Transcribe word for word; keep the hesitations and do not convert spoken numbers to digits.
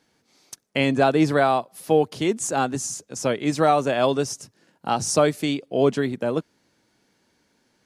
And uh, these are our four kids. Uh, this so Israel's our eldest. Uh, Sophie, Audrey, they look